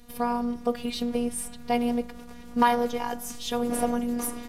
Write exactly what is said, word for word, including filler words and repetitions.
from location-based dynamic mileage ads showing someone who's